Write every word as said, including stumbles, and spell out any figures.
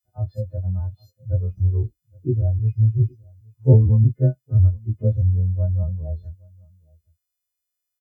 el set de març de dos mil u i durant dos mesos fou l'única amb articles en llengua no anglesa.